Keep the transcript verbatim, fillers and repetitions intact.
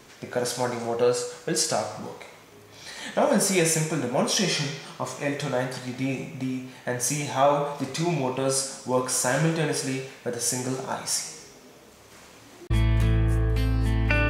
the corresponding motors will start working. Now we'll see a simple demonstration of L two nine thirty D and see how the two motors work simultaneously with a single I C.